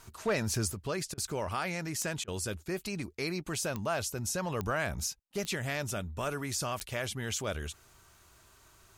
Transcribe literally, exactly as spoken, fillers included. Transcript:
Quince is the place to score high-end essentials at fifty to eighty percent less than similar brands. Get your hands on buttery soft cashmere sweaters